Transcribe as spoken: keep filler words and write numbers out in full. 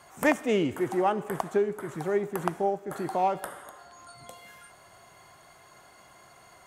fifty, fifty-one, fifty-two, fifty-three, fifty-four, fifty-five.